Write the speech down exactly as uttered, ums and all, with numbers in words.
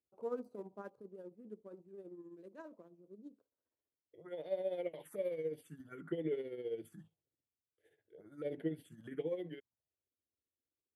ne sont pas très bien vus de point de vue même légal, quoi, juridique. Ouais, alors ça, heu, si, l'alcool, heu, si. L'alcool si, les drogues